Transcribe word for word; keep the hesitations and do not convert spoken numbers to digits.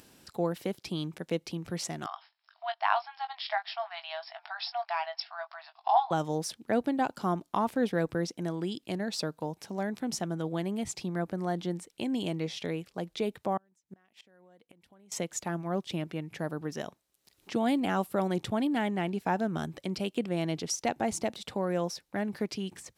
Score fifteen for fifteen percent off. With thousands of instructional videos and personal guidance for ropers of all levels, Ropin dot com offers ropers an elite inner circle to learn from some of the winningest team roping legends in the industry like Jake Barnes, Matt Sherwood, and twenty-six-time world champion Trevor Brazile. Join now for only twenty-nine ninety-five a month and take advantage of step-by-step tutorials, run critiques,